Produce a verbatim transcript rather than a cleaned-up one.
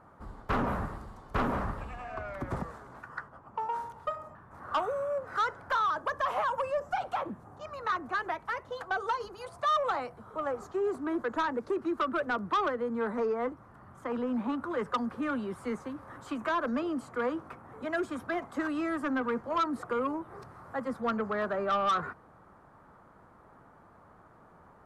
Oh, good God! What the hell were you thinking? Give me my gun back. I can't believe you stole it. Well, excuse me for trying to keep you from putting a bullet in your head. Celine Hinkle is gonna kill you, sissy. She's got a mean streak. You know, she spent two years in the reform school. I just wonder where they are.